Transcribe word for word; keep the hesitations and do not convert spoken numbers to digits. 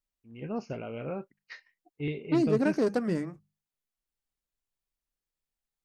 miedosa, la verdad. Eh, Sí, yo creo que entonces, yo también.